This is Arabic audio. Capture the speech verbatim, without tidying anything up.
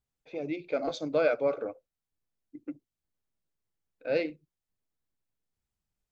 فيها دي كان اصلا ضايع بره. اي.